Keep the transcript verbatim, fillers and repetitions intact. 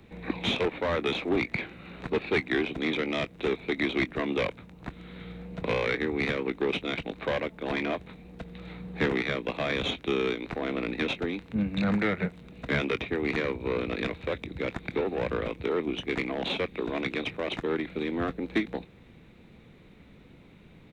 So far this week, the figures, and these are not uh, figures we drummed up. Uh, here we have the gross national product going up. Here we have the highest uh, employment in history. Mm, I'm doing it. And that here we have, uh, in, in effect, you've got Goldwater out there who's getting all set to run against prosperity for the American people.